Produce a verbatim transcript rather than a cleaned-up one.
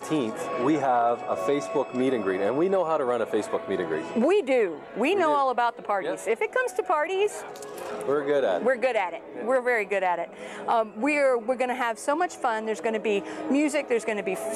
We have a Facebook meet and greet, and we know how to run a Facebook meet and greet. We do. We, we know do. all about the parties. Yes. If it comes to parties, we're good at it. We're good at it. Yeah. We're very good at it. Um, we're we're going to have so much fun. There's going to be music. There's going to be